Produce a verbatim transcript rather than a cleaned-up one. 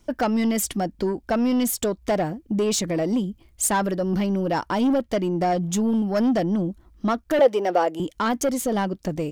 Communist ಮತ್ತು ಕಮ್ಯುನಿಸ್ಟೋತ್ತರ ದೇಶಗಳಲ್ಲಿ ಸಾವಿರದ ಒಂಬೈನೂರ ಐವತ್ತರಿಂದ ಜೂನ್ ಒಂದನ್ನು ಮಕ್ಕಳ ದಿನವಾಗಿ ಆಚರಿಸಲಾಗುತ್ತದೆ.